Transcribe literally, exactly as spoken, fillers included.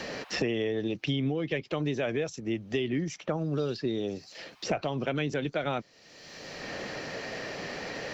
C'est... Puis moi, quand il tombe des averses, c'est des déluges qui tombent. Là. C'est... Puis ça tombe vraiment isolé par en